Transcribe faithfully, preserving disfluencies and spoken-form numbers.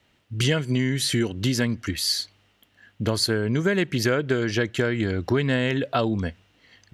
Bienvenue sur Design Plus. Dans ce nouvel épisode, j'accueille Gwenaëlle Aoumé.